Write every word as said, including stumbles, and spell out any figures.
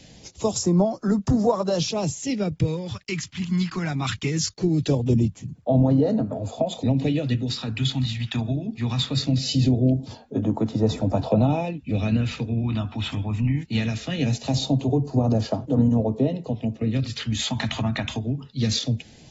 Forcément, le pouvoir d'achat s'évapore, explique Nicolas Marquez, co-auteur de l'étude. En moyenne, en France, l'employeur déboursera deux cent dix-huit euros, il y aura soixante-six euros de cotisation patronale, il y aura neuf euros d'impôt sur le revenu, et à la fin, il restera cent euros de pouvoir d'achat. Dans l'Union européenne, quand l'employeur distribue cent quatre-vingt-quatre euros, il y a cent